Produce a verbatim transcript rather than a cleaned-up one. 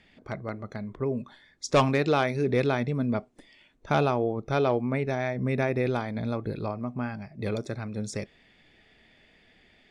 ผัดวันประกันพรุ่ง strong deadline คือ deadline ที่มันแบบถ้าเราถ้าเราไม่ได้ไม่ได้ deadline นั้นเราเดือดร้อนมากๆอ่ะเดี๋ยวเราจะทำจนเสร็จ